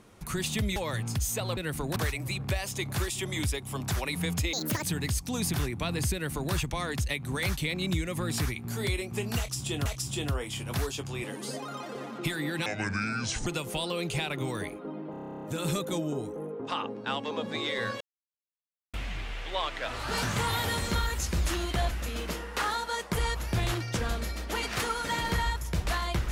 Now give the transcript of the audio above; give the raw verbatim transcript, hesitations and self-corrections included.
Christian Awards, celebrator for celebrating the best in Christian music from twenty fifteen. Sponsored exclusively by the Center for Worship Arts at Grand Canyon University, creating the next, gen- next generation of worship leaders. Here are your nominees for the following category: The Hook Award, Pop Album of the Year, Blanca. We're gonna march to the beat of a different drum. We do that left, right,